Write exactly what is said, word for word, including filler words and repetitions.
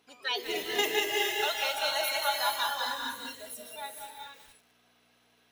Okay, so let's see how that happens.